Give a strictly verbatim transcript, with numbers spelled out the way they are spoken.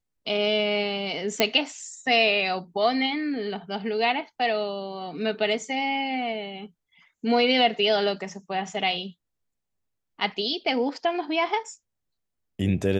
Eh, sé que se oponen los dos lugares, pero me parece muy divertido lo que se puede hacer ahí. ¿A ti te gustan los viajes?